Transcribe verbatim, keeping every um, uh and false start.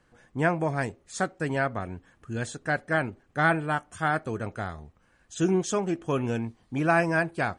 ยังบ่ให้สัตยาบันเพื่อสกัดกั้นการลักพาโตดังกล่าวซึ่งส่งผลเงินมีรายงานจาก